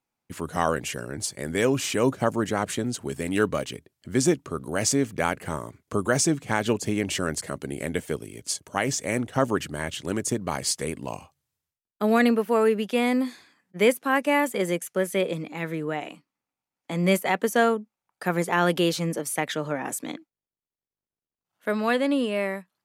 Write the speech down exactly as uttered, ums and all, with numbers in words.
for car insurance, and they'll show coverage options within your budget. Visit Progressive dot com. Progressive Casualty Insurance Company and Affiliates. Price and coverage match limited by state law. A warning before we begin. This podcast is explicit in every way. And this episode covers allegations of sexual harassment. For more than a year,